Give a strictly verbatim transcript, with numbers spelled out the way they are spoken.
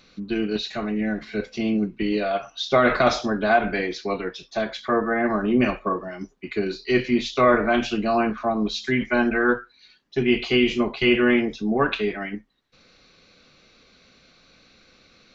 do this coming year in fifteen would be uh, start a customer database, whether it's a text program or an email program, because if you start eventually going from the street vendor to the occasional catering to more catering,